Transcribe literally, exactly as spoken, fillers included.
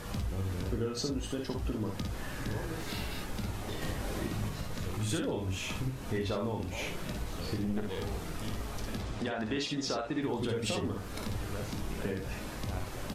Floresanın üstüne çok durma. Güzel olmuş. Heyecanlı olmuş. Seninle. Yani beş bin saatte bir olacak bir şey mi? Evet.